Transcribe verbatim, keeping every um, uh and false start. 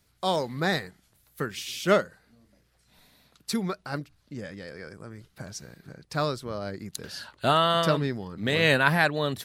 Oh, man, for sure. Two, I'm, yeah, yeah, yeah, let me pass that. Tell us while I eat this. Um, Tell me one. Man, one. I had one